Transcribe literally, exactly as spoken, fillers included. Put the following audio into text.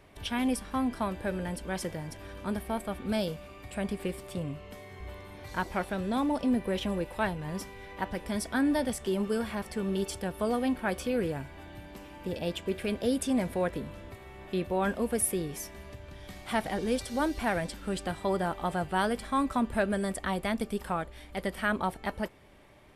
Chinese Hong Kong permanent resident on the fourth of May twenty fifteen. Apart from normal immigration requirements, applicants under the scheme will have to meet the following criteria: the age between eighteen and forty, be born overseas, have at least one parent who is the holder of a valid Hong Kong permanent identity card at the time of application.